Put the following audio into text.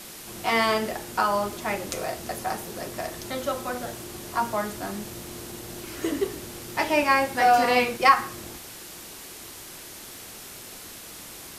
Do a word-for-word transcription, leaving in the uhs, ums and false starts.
and I'll try to do it as fast as I could. And she'll force us. I'll force them. Okay guys, so like today. Yeah.